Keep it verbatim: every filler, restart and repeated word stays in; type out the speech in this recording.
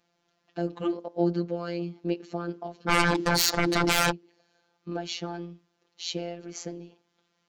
A gruff older boy made fun of me in school today. My son shared recently.